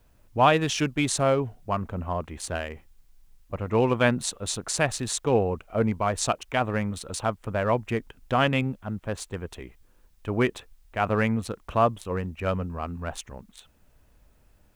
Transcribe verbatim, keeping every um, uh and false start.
Why this should be so, one can hardly say. But at all events a success is scored only by such gatherings as have for their object dining and festivity, to wit, gatherings at clubs or in German-run restaurants.